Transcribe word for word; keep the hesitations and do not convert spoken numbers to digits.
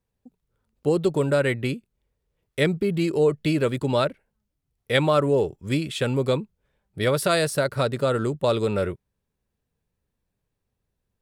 పోతు Kondareddy, MPDO టి.రవికుమార్, MRO వి.షణ్ముగం, వ్యవసాయ శాఖ అధికారులు పాల్గొన్నారు.